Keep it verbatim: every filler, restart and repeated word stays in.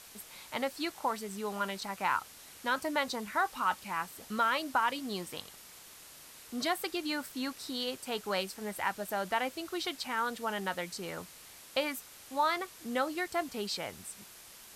and a few courses you'll want to check out, not to mention her podcast, Mind Body Musing. And just to give you a few key takeaways from this episode that I think we should challenge one another to is, one, know your temptations.